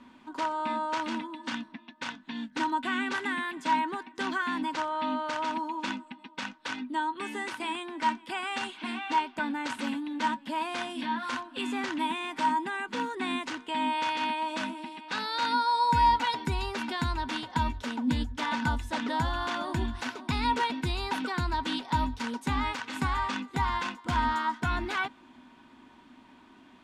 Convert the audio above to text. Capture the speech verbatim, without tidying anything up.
넘어갈 만한 잘못도 화내고 너 무슨 생각해 날 떠날 생각해 이제 내가 널 보내줄게 Oh everything's gonna be okay 네가 없어도 Everything's gonna be okay 잘